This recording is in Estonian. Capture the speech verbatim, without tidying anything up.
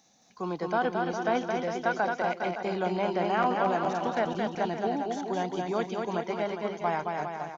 Kui mida tarbimist vältides tagate, et teil on nende näol olemas tugev liitlane puhuks, kui antibiootikum'e tegelikult vajate.